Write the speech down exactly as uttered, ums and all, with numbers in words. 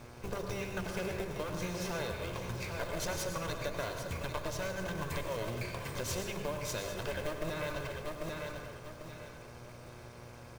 Ito din ng Philippine Bonsai Society at isa sa mga nagtatas ng kapasanan ng mga Pinoy sa sining bonsai na kinagabahan ng